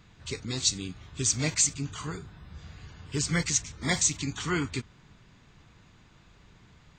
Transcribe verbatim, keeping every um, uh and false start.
kept mentioning his Mexican crew. His Mex Mexican crew could